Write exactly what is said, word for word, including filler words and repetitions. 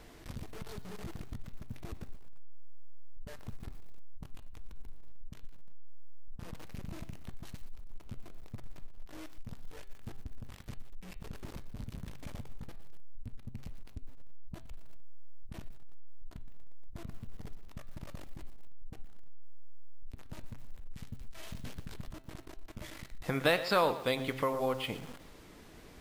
And that's all, thank you for watching.